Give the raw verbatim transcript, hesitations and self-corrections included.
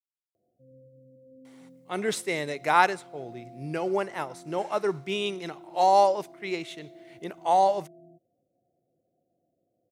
Understand that God is holy. No one else, no other being in all of creation, in all of